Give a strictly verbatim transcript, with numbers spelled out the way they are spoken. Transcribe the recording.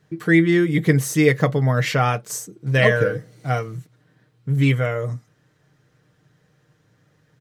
preview, you can see a couple more shots there okay. of Vivo.